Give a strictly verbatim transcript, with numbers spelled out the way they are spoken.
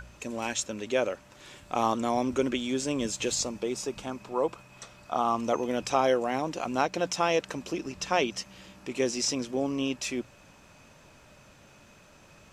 can lash them together. Um, now I'm going to be using is just some basic hemp rope um, that we're going to tie around. I'm not going to tie it completely tight because these things will need to